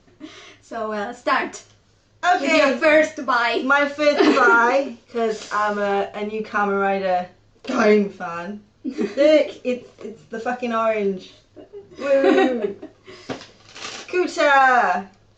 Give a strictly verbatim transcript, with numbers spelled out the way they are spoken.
So uh, start. Okay. With your first buy. My first buy, because I'm a, a new Kamen Rider dying fan. Look, it's it's the fucking orange. Woo! Kuta!